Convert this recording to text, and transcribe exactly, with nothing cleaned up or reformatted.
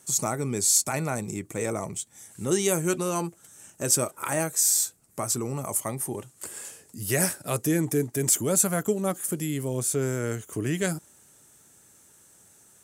snakket med Steinlein i Player Lounge. Noget, I har hørt noget om? Altså Ajax, Barcelona og Frankfurt. Ja, og den, den, den skulle altså være god nok, fordi vores øh, kollega